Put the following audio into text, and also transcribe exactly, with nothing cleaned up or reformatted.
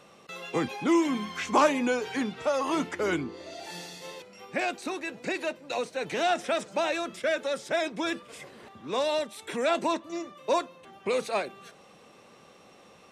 Und nun Schweine in Perücken. Herzogin Pinkerton aus der Grafschaft Mayo-Cheddar Sandwich, Lord Scrappleton und plus eins.